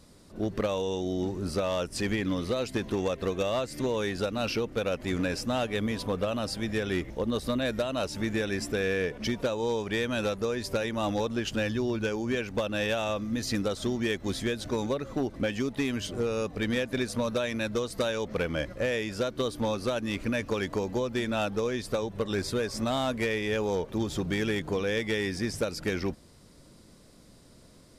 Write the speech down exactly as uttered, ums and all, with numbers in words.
Upravo za civilnu zaštitu, vatrogastvo i za naše operativne snage mi smo danas vidjeli, odnosno ne danas, vidjeli ste čitavo ovo vrijeme da doista imamo odlične ljude, uvježbane, ja mislim da su uvijek u svjetskom vrhu, međutim primijetili smo da i nedostaje opreme. E, i zato smo zadnjih nekoliko godina doista uprli sve snage i evo tu su bili kolege iz Istarske županije.